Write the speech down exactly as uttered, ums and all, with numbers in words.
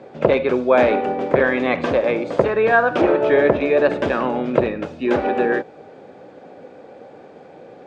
Take it away. Very next day, city of the future, geodesic domes in the future there.